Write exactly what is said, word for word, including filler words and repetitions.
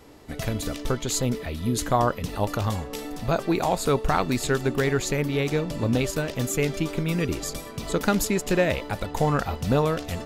when it comes to purchasing a used car in El Cajon. But we also proudly serve the greater San Diego, La Mesa, and Santee communities. So come see us today at the corner of Miller and